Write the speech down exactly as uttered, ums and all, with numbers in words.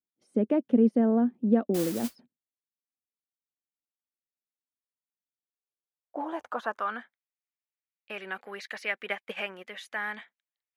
sekä Grisella ja uljas. Kuuletko sä ton? Elina kuiskasi ja pidätti hengitystään.